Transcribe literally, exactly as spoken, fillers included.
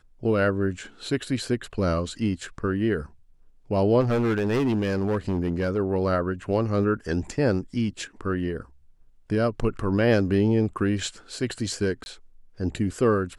will average sixty-six plows each per year, while one hundred eighty men working together will average one hundred ten each per year. The output per man being increased sixty-six and two-thirds